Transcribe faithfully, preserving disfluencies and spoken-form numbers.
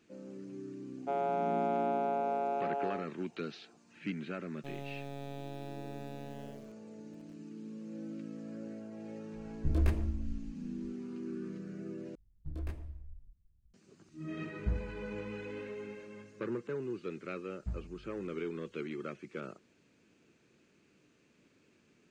Per clares rutes fins ara mateix. Permeteu-nos d'entrada esbossar una breu nota biogràfica